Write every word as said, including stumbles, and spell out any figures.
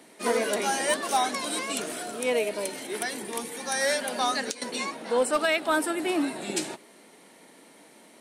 पाँच सौ की तीन। ये देखिए भाई, ये भाई दो सौ का एक, पाँच सौ की तीन। दो सौ का एक, पाँच सौ की तीन।